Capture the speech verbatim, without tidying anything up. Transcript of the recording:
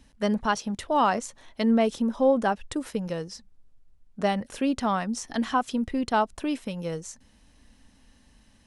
Then pat him twice and make him hold up two fingers. Then three times and have him put up three fingers.